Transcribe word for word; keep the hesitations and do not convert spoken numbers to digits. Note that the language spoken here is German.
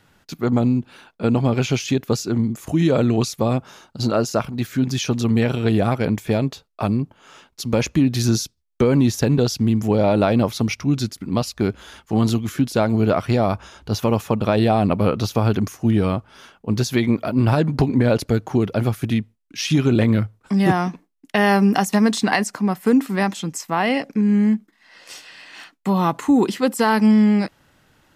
wenn man äh, nochmal recherchiert, was im Frühjahr los war. Das sind alles Sachen, die fühlen sich schon so mehrere Jahre entfernt an. Zum Beispiel dieses Bernie Sanders-Meme, wo er alleine auf so einem Stuhl sitzt mit Maske, wo man so gefühlt sagen würde, ach ja, das war doch vor drei Jahren, aber das war halt im Frühjahr. Und deswegen einen halben Punkt mehr als bei Kurt, einfach für die schiere Länge. Ja, ähm, also wir haben jetzt schon eins Komma fünf und wir haben schon zwei. Hm. Boah, puh, ich würde sagen